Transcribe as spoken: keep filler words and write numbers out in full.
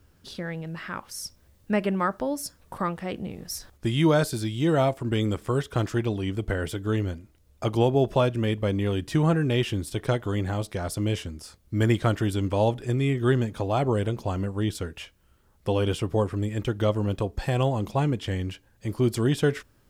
hearing in the House. Meghan Marples, Cronkite News. The U S is a year out from being the first country to leave the Paris Agreement, a global pledge made by nearly two hundred nations to cut greenhouse gas emissions. Many countries involved in the agreement collaborate on climate research. The latest report from the Intergovernmental Panel on Climate Change includes research